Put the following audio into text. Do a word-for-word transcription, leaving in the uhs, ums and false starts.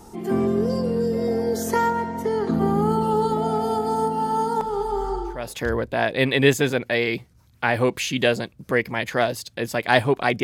Trust her with that, and, and this isn't a I hope she doesn't break my trust. It's like I hope I